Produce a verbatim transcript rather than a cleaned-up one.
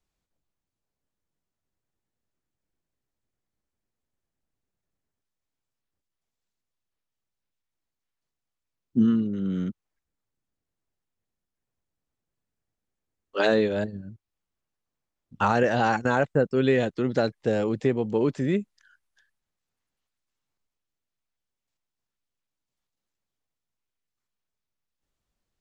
امم. ايوه ايوه. عارف، انا عرفت هتقول ايه، هتقول بتاعت اوتي بابا اوتي دي.